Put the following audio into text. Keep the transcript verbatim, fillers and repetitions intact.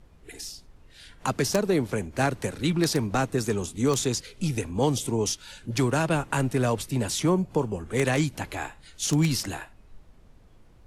A pesar de enfrentar terribles embates de los dioses y de monstruos, lloraba ante la obstinación por volver a Ítaca, su isla.